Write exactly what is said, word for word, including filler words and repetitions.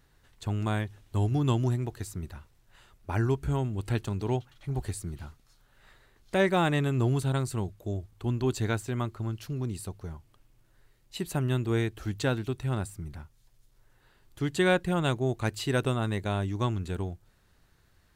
정말 너무너무 행복했습니다. 말로 표현 못할 정도로 행복했습니다. 딸과 아내는 너무 사랑스러웠고 돈도 제가 쓸 만큼은 충분히 있었고요. 십삼 년도에 둘째 아들도 태어났습니다. 둘째가 태어나고 같이 일하던 아내가 육아 문제로